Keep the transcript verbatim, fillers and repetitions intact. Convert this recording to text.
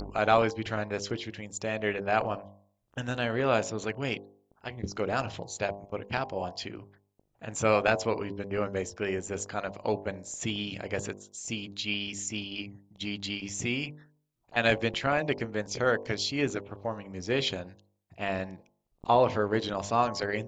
I'd always be trying to switch between standard and that one. And then I realized, I was like, wait, I can just go down a full step and put a capo on two. And so that's what we've been doing basically, is this kind of open C, I guess it's C G C G G C. And I've been trying to convince her, because she is a performing musician and all of her original songs are in